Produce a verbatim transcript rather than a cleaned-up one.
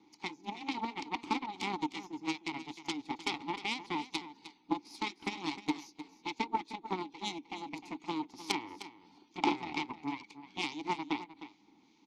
Because you may be wondering, well, how do we know that this is not going to just change your film? Well, the answer is that with straight format, this, if it were too cold to eat, it would be too cold to serve. So you can have a break. Yeah, you have a break.